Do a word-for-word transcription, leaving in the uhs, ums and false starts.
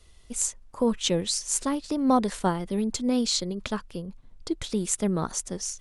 Courtiers slightly modify their intonation in clucking to please their masters.